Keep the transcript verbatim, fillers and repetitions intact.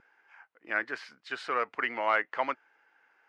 you know, just, just sort of putting my comment.